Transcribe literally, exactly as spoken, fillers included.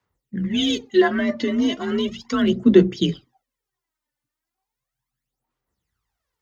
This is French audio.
Lui la maintenait en évitant les coups de pied.